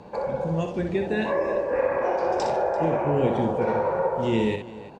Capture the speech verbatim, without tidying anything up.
Come up and get that. Good boy, Jupiter. Yeah.